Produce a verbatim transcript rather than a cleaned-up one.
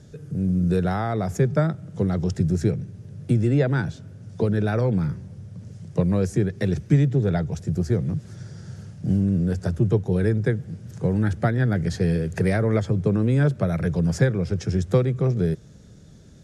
de la A a la Z con la Constitución. Y diría más, con el aroma, por no decir el espíritu de la Constitución, ¿no? Un estatuto coherente con una España en la que se crearon las autonomías para reconocer los hechos históricos de